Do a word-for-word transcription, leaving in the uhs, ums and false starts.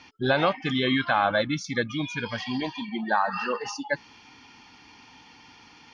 La notte li aiutava ed essi raggiunsero facilmente il villaggio e si cacciarono.